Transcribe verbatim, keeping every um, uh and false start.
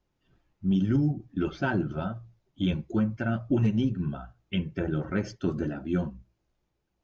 Milú lo salva y encuentra un enigma entre los restos del avión.